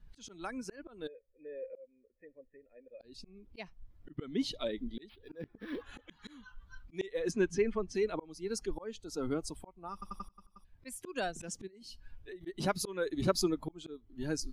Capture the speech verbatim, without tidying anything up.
Ich wollte schon lange selber eine, eine ähm, zehn von zehn einreichen. Ja. Über mich eigentlich. Nee, er ist eine zehn von zehn, aber muss jedes Geräusch, das er hört, sofort nach. Bist du das? Das bin ich. Ich habe so eine, ich habe so eine komische, wie heißt,